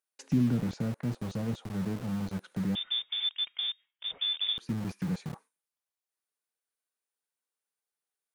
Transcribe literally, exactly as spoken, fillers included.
Estil de recerca és basada sobretot en les experiències d'investigació.